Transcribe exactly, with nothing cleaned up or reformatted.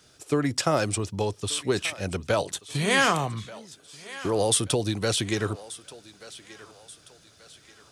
thirty times with both the switch and a belt. Damn. The girl also told the investigator her